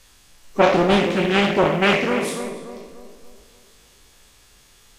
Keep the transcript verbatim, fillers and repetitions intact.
cuatro mil quinientos metros